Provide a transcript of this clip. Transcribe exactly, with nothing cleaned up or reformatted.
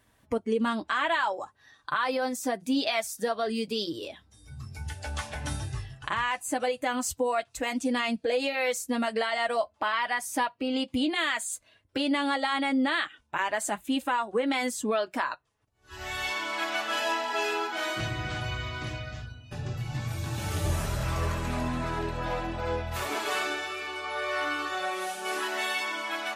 limang araw ayon sa D S W D. At sa balitang sport, twenty-nine players na maglalaro para sa Pilipinas pinangalanan na para sa FIFA Women's World Cup.